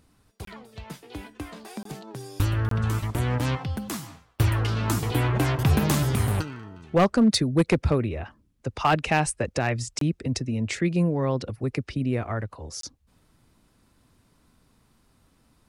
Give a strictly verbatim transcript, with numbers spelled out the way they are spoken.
Welcome to Wikipedia, the podcast that dives deep into the intriguing world of Wikipedia articles.